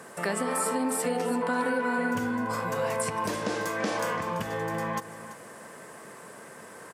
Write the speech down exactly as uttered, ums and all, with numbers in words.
Сказать своим светлым порывом хватит.